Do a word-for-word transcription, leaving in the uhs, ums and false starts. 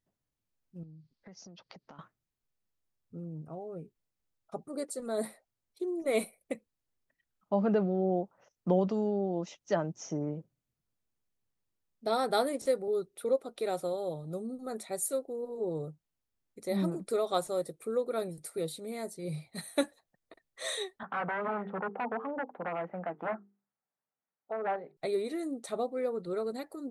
음, 그랬으면 좋겠다. 음, 어, 바쁘겠지만 힘내. 어, 근데 뭐, 너도 쉽지 않지. 나, 나는 이제 뭐 졸업학기라서 논문만 잘 쓰고 이제 응. 한국 들어가서 이제 블로그랑 유튜브 열심히 해야지. 아, 너는 졸업하고 한국 돌아갈 생각이야? 어, 나, 아, 일은 잡아보려고 노력은 할 건데,